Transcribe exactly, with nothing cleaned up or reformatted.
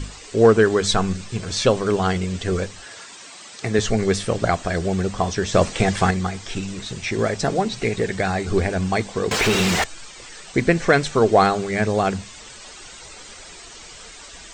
or there was some, you know, silver lining to it. And this one was filled out by a woman who calls herself Can't Find My Keys. And she writes, I once dated a guy who had a micro-peen. We'd been friends for a while, and we had a lot of